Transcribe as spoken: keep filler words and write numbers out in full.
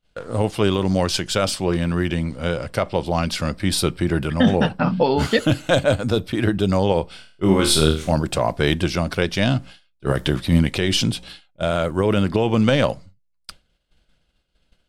hopefully a little more successfully in reading a, a couple of lines from a piece that Peter Dinolo, that Peter Dinolo, who was a former top aide to Jean Chrétien, director of communications, uh, wrote in the Globe and Mail.